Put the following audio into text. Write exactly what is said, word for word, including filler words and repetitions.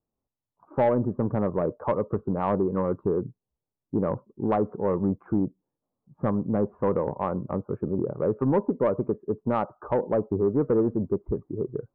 fall into some kind of like cult of personality in order to, you know, like or retweet some nice photo on, on social media, right? For most people, I think it's it's not cult-like behavior, but it is addictive behavior.